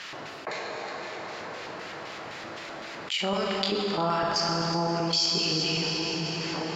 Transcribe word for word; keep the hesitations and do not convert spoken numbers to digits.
Четкий паца новой серии.